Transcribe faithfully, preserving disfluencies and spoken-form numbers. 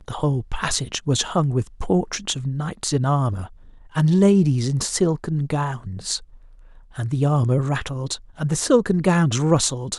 The whole passage was hung with portraits of knights in armour, and ladies in silken gowns, and the armour rattled, and the silken gowns rustled,